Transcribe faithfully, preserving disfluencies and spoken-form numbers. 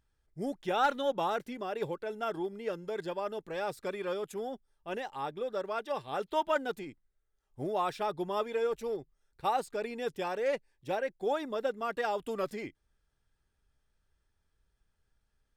હું ક્યારનો બહારથી મારી હોટલના રૂમની અંદર જવાનો પ્રયાસ કરી રહ્યો છું અને આગલો દરવાજો હાલતો પણ નથી! હું આશા ગુમાવી રહ્યો છું, ખાસ કરીને ત્યારે, જ્યારે કોઈ મદદ માટે આવતું નથી.